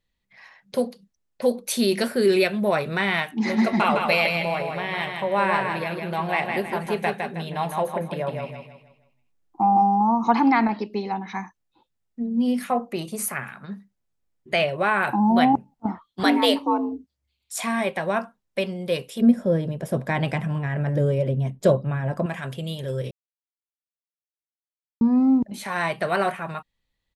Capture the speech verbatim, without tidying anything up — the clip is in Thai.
ทุกทุกทีก็คือเลี้ยงบ่อยมากแล้วกระเป๋าแบนบ่อยมากเพราะว่าเลี้ยงน้องแหละด้วยความที่แบบมีน้องเขาคนเดียวไงอ๋อเขาทำงานมากี่ปีแล้วนะคะนี่เข้าปีที่สามแต่ว่าอ๋อเหมือนเหมือนทำงานเด็กคนใช่ แต่ว่าเป็นเด็กที่ไม่เคยมีประสบการณ์ในการทำงานมาเลยอะไรเงี้ยจบมาแล้วก็มาทำที่นี่เลย อืมใช่ แต่ว่าเราทำมา